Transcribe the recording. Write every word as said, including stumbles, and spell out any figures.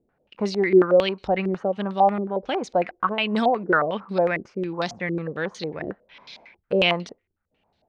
because you're you're really putting yourself in a vulnerable place. Like, I know a girl who I went to Western University with, and